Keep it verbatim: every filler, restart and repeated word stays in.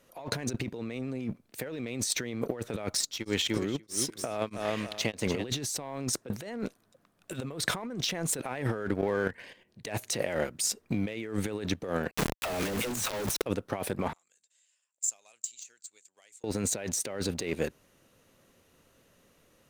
all kinds of people, mainly fairly mainstream Orthodox Jewish groups, um, um, chanting religious songs. But then the most common chants that I heard were "Death to Arabs," "May your village burn," um, and insults of the Prophet Muhammad. I saw a lot of T-shirts with rifles inside Stars of David.